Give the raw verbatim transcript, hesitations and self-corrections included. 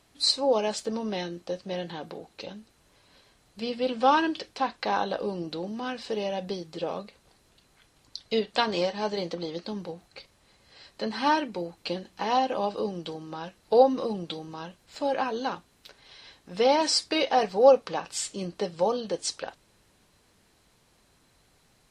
svåraste momentet med den här boken. Vi vill varmt tacka alla ungdomar för era bidrag. Utan er hade det inte blivit någon bok. Den här boken är av ungdomar, om ungdomar, för alla. Väsby är vår plats, inte våldets plats.